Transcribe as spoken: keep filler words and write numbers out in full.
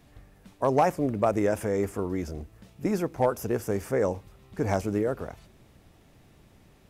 are life limited by the F A A for a reason. These are parts that, if they fail, could hazard the aircraft.